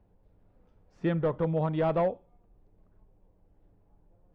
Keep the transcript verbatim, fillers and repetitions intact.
CM doctor Mohan Yadav